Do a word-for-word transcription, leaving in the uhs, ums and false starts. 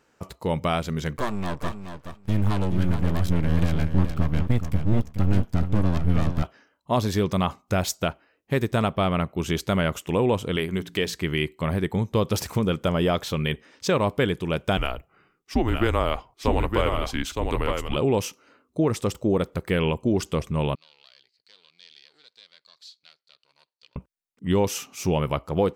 jatkoon pääsemisen kannalta. kannalta. En halua mennä vielä asioiden edelleen, että matka on vielä pitkä, mutta näyttää todella hyvältä. Aasisiltana tästä heti tänä päivänä, kun siis tämä jakso tulee ulos, eli nyt keskiviikkona, heti kun toivottavasti kuuntelet tämän jakson, niin seuraava peli tulee tänään. Suomi-Venäjä, samana päivänä siis, samana päivänä tulee ulos, kuudestoista kuudetta kello kuusitoista nolla nolla, eli kello neljä, Yle T V kaksi näyttää tuon ottelun. Jos Suomi vaikka voittaa